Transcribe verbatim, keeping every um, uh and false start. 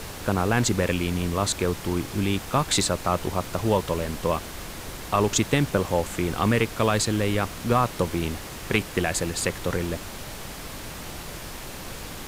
aikana Länsi-Berliiniin laskeutui yli kaksisataatuhatta huoltolentoa, aluksi Tempelhofiin amerikkalaiselle ja Gatowiin brittiläiselle sektorille.